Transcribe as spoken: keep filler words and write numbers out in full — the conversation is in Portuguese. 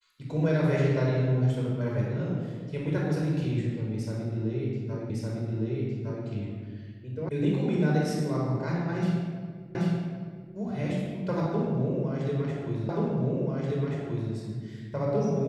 E como era vegetariano, o restaurante não era vegano, tinha muita coisa de queijo também, sabe? De leite e tal, e sabe? De leite e tal, e queijo. Então, eu nem comi nada que simulava uma carne, mas o resto tava tão bom, as demais coisas, tão bom as demais coisas, assim. Tava tão bom